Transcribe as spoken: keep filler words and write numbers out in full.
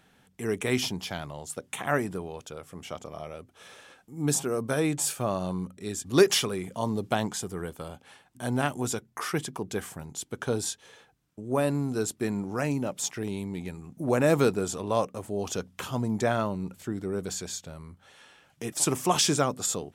irrigation channels that carry the water from Shatt al-Arab. Mister Obaid's farm is literally on the banks of the river, and that was a critical difference because when there's been rain upstream, you know, whenever there's a lot of water coming down through the river system, it sort of flushes out the salt.